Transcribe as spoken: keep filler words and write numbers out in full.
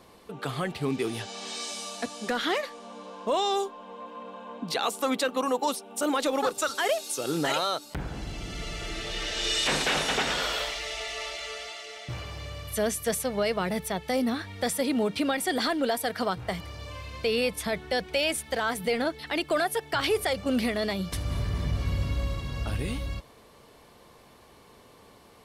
गहाण ठेवून देऊया. गहाण? हो, जास्त विचार करू नकोस. चल माझ्या बरोबर. चल. अरे चल ना. जस जसं वय वाढत जातंय ना तसं ही मोठी माणसं लहान मुलासारखं वागतायत. तेच हट्ट, तेच त्रास देणं आणि कोणाचं काहीच ऐकून घेणं नाही. अरे